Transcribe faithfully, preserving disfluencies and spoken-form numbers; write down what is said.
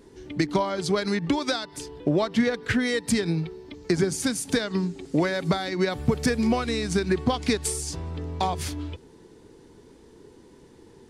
Because when we do that, what we are creating is a system whereby we are putting monies in the pockets of